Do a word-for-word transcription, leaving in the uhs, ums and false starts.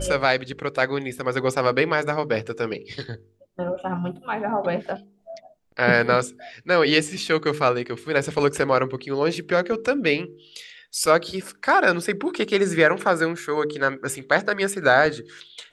essa vibe de protagonista, mas eu gostava bem mais da Roberta também. Eu gostava muito mais da Roberta. É, nossa. Não, e esse show que eu falei que eu fui, né? Você falou que você mora um pouquinho longe, pior que eu também. Só que, cara, eu não sei por que que eles vieram fazer um show aqui, na- assim, perto da minha cidade.